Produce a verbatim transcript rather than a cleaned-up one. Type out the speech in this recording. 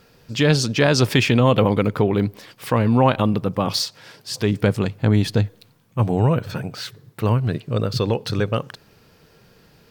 Jazz jazz aficionado, I'm going to call him. Throw him right under the bus. Steve Beverley. How are you, Steve? I'm all right, thanks. Blimey. Well, that's a lot to live up to.